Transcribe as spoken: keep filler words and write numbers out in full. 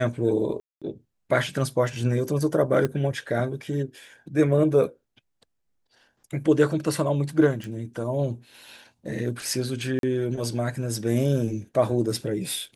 exemplo, parte de transporte de nêutrons, eu trabalho com Monte Carlo, que demanda um poder computacional muito grande, né? Então, é, eu preciso de umas máquinas bem parrudas para isso.